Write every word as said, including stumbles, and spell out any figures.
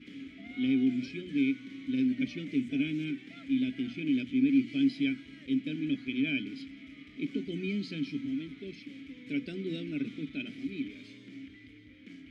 la evolución de la educación temprana y la atención en la primera infancia en términos generales. Esto comienza en sus momentos tratando de dar una respuesta a las familias.